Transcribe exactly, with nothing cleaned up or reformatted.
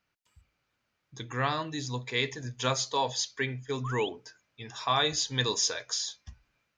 The ground is located just off Springfield Road, in Hayes, Middlesex.